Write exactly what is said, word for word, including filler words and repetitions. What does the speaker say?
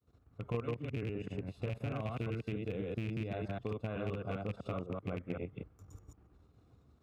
According to the session also received the C C I subtitle by the South like that.